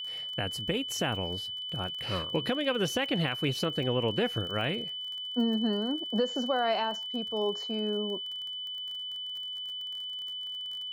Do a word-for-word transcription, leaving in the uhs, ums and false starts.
That's Bates Saddles dot com. Well, coming up in the second half, we have something a little different, right? Mm-hmm. This is where I asked people to